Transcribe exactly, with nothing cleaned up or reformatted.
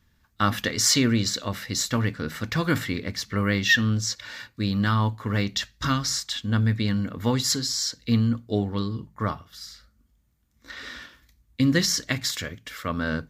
After a series of historical photography explorations, we now curate past Namibian voices in oral graphs. In this extract from a